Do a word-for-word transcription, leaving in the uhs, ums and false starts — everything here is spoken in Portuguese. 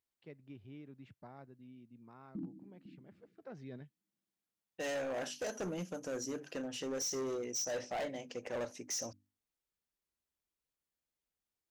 que é de guerreiro, de espada, de, de mago, como é que chama? É fantasia, né? É, eu acho que é também fantasia, porque não chega a ser sci-fi, né, que é aquela ficção.